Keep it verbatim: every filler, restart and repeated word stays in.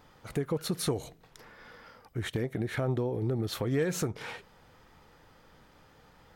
Ach, der geht zu Zug. Ich denke, ich habe da nicht mehr vergessen.